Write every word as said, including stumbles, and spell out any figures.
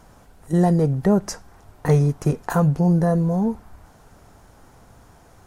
L'anecdote a été abondamment